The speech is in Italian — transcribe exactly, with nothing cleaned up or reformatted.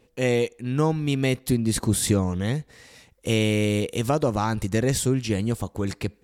eh, non mi metto in discussione e, e vado avanti. Del resto il genio fa quel che